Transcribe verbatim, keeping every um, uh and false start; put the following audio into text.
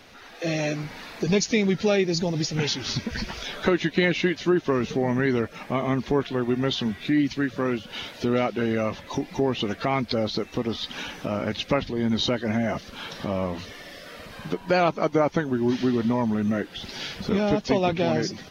And the next team we play, there's going to be some issues. Coach, you can't shoot three throws for them either. Uh, unfortunately, we missed some key three throws throughout the uh, co- course of the contest that put us, uh, especially in the second half. Uh, that I, I think we we would normally make. So yeah, I told our guys.